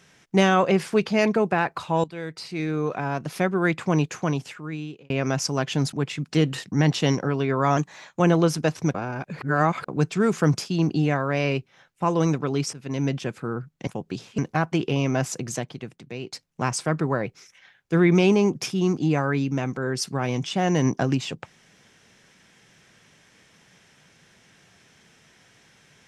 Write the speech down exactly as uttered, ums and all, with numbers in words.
Now, if we can go back, Calder, to uh, the February twenty twenty-three A M S elections, which you did mention earlier on, when Elizabeth McGrath withdrew from Team E R A following the release of an image of her at the A M S executive debate last February. The remaining Team E R E members, Ryan Chen and Alicia